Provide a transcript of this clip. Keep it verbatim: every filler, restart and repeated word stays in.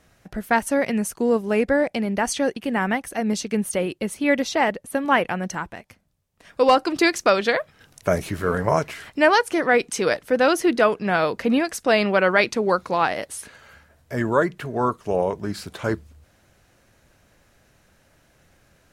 a professor in the School of Labor and Industrial Economics at Michigan State, is here to shed some light on the topic. Well, welcome to Exposure. Thank you very much. Now let's get right to it. For those who don't know, can you explain what a right-to-work law is? A right-to-work law, at least the type